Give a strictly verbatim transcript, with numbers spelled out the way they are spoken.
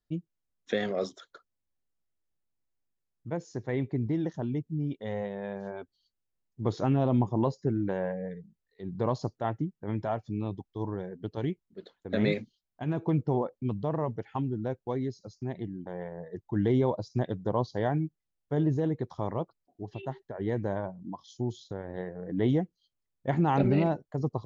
فاهم قصدك. بس فيمكن دي اللي خلتني آه بص انا لما خلصت ال- الدراسه بتاعتي، تمام، انت عارف ان انا دكتور بيطري. بت- تمام. تمام. انا كنت و- متدرب الحمد لله كويس اثناء ال- الكليه واثناء الدراسه يعني. فلذلك اتخرجت وفتحت عياده مخصوص آه، ليا. احنا تمام. عندنا كذا